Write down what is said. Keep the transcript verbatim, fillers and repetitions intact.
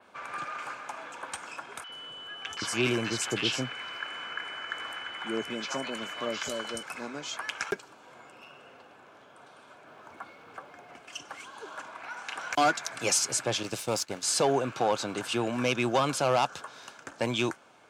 It's really in this condition. European champion, of course, uh, Nemes. Yes, especially the first game. So important. If you maybe once are up, then you